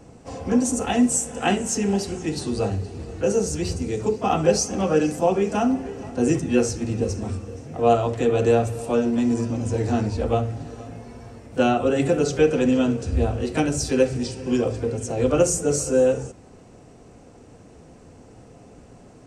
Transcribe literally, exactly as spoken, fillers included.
Mindestens eins, ein Ziel muss wirklich so sein. Das ist das Wichtige. Guckt mal am besten immer bei den Vorbetern, da seht ihr das, wie die das machen. Aber okay, bei der vollen Menge sieht man das ja gar nicht. Aber da, oder ihr könnt das später, wenn jemand, ja, ich kann es vielleicht die Brüder auch später zeigen. Aber das, das äh,